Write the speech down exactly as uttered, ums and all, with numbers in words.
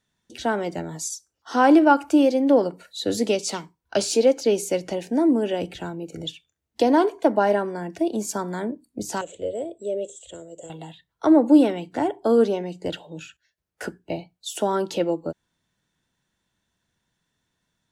ikram edemez. Hali vakti yerinde olup sözü geçen aşiret reisleri tarafından mırra ikram edilir. Genellikle bayramlarda insanlar misafirlere yemek ikram ederler. Ama bu yemekler ağır yemekler olur. Kıbbe, soğan kebabı,